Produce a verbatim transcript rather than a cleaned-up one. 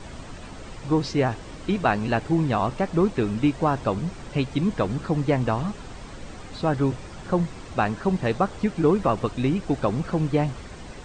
Gosia, ý bạn là thu nhỏ các đối tượng đi qua cổng, hay chính cổng không gian đó? Soaru, không, bạn không thể bắt chước lối vào vật lý của cổng không gian.